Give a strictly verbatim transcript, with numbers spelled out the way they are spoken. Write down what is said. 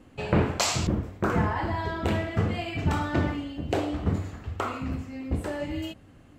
प्याला बढ़ते पानी की